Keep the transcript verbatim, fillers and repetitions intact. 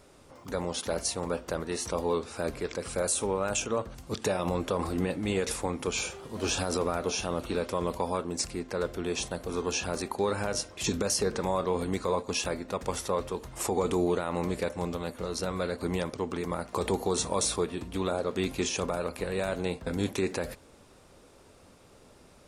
demonstráción vettem részt, ahol felkértek felszólalásra. Ott elmondtam, hogy miért fontos Orosháza városának, illetve annak a harminckét településnek az Orosházi Kórház. Kicsit beszéltem arról, hogy mik a lakossági tapasztalatok, fogadóórámon miket mondanak el az emberek, hogy milyen problémákat okoz az, hogy Gyulára, Békéscsabára kell járni, műtétek.